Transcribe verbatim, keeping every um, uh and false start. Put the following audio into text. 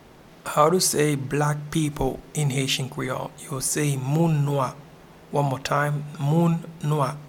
How to say black people in Haitian Creole? You'll say moun noir. One more time, moun noir.